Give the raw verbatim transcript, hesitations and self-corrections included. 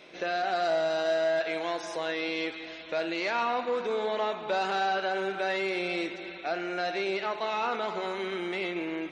والصيف فليعبدوا رب هذا البيت الذي أطعمهم من